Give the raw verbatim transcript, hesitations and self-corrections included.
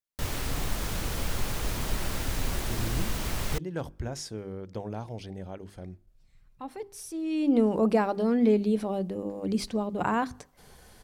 Quelle est leur place euh, dans l'art en général aux femmes? En fait, si nous regardons les livres de l'histoire de l'art,